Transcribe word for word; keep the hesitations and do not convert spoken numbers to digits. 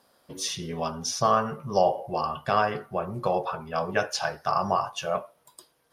慈雲山樂華街搵個朋友一齊打麻雀